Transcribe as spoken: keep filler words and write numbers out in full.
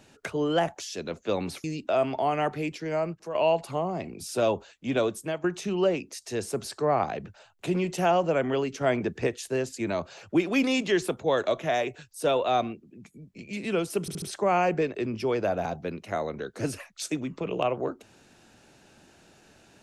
collection of films um, on our Patreon for all time. So, you know, it's never too late to subscribe. Can you tell that I'm really trying to pitch this? You know, we, we need your support, okay? So, um, you, you know, sub- subscribe and enjoy that advent calendar, because actually we put a lot of work